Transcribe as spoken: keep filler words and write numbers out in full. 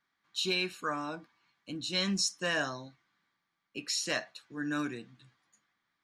J-Frog and Jens Thel except where noted.